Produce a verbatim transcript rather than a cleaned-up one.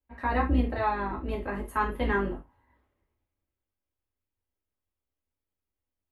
caras mientras, mientras están cenando.